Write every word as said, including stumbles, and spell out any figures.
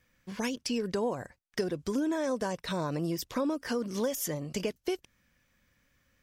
right to your door. Go to Blue Nile dot com and use promo code LISTEN to get fifty